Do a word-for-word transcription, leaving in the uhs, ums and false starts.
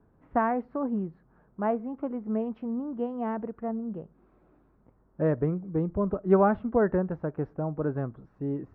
sorriso, mas infelizmente ninguém abre para ninguém. É, bem, bem pontual. E eu acho importante essa questão, por exemplo, se,